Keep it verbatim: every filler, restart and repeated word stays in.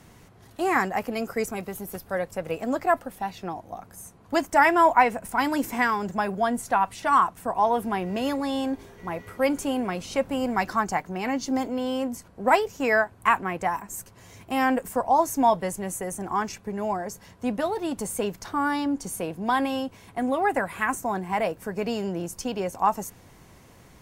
And I can increase my business's productivity. And look at how professional it looks. With Dymo, I've finally found my one-stop shop for all of my mailing, my printing, my shipping, my contact management needs, right here at my desk. And for all small businesses and entrepreneurs, the ability to save time, to save money, and lower their hassle and headache for getting these tedious office